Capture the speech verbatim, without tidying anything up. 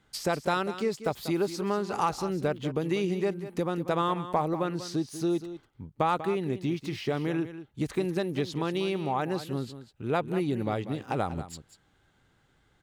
سرتان کِس تفصیلَس منٛز آسن درجہٕ بندی ہٕنٛدٮ۪ن تِمَن تمام پہلوٗوَن سۭتۍ سۭتۍ باقی نتیجہِ تہِ شٲمِل، یِتھ کٔنۍ زَن جسمٲنی معائنس منٛز لبنہٕ یِنہٕ واجیٚنہِ علامژٕ۔